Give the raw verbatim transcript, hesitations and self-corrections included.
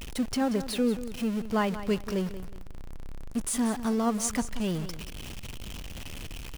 To tell the truth, he replied quickly, "It's a, a love escapade."